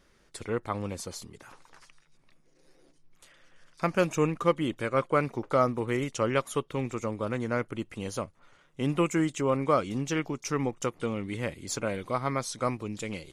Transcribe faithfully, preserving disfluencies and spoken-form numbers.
를 방문했었습니다. 한편 존 커비 백악관 국가안보회의 전략소통조정관은 이날 브리핑에서 인도주의 지원과 인질 구출 목적 등을 위해 이스라엘과 하마스 간 분쟁에